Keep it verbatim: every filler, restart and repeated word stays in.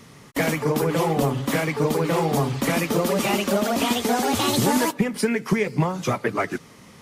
Got it going on, got it going on, got it going, got it going, got it going, got it going. When the pimp's in the crib, ma, drop it like it.